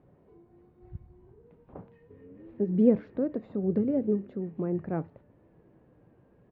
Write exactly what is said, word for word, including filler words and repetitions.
Сбер, что это все? Удали одну пчелу в Minecraft.